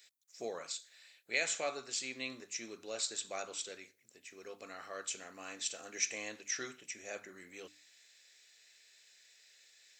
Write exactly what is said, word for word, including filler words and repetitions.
for us. We ask, Father, this evening that you would bless this Bible study, that you would open our hearts and our minds to understand the truth that you have to reveal.